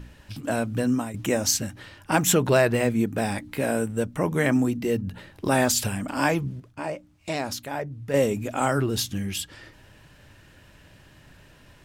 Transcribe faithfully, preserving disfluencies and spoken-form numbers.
Uh, been my guest. I'm so glad to have you back. Uh, the program we did last time, I I ask, I beg our listeners